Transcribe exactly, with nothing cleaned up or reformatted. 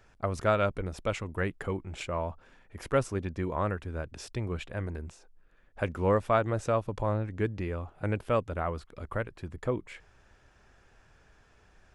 I was got up in a special great coat and shawl, expressly to do honor to that distinguished eminence, had glorified myself upon it a good deal, and had felt that I was a credit to the coach.